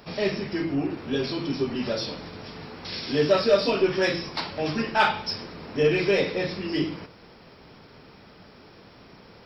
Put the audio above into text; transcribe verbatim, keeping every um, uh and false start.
ainsi que pour les autres obligations. Les associations de presse ont pris acte des regrets exprimés